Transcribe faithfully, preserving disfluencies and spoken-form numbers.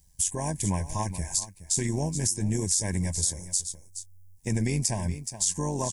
Subscribe to my podcast so you won't miss the new exciting episodes. In the meantime, scroll up